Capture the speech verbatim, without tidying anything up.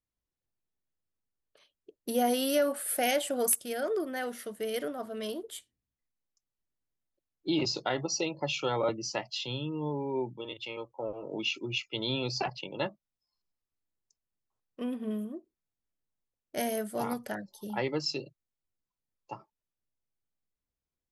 E aí eu fecho rosqueando, né, o chuveiro novamente. Isso, aí você encaixou ela ali certinho, bonitinho, com os, os pininhos certinho, né? Uhum. É, eu vou Tá. anotar aqui. Aí você. Tá.